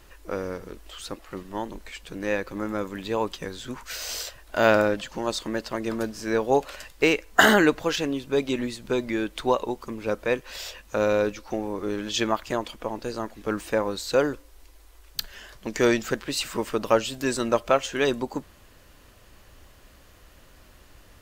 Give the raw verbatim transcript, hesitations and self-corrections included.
euh, tout simplement. Donc je tenais quand même à vous le dire au cas où. Euh, du coup on va se remettre en game mode zéro. Et le prochain Usbug est l'Usbug euh, toit haut comme j'appelle. Euh, du coup euh, j'ai marqué entre parenthèses hein, qu'on peut le faire euh, seul. Donc euh, une fois de plus il faut, faudra juste des underpearls. Celui-là est beaucoup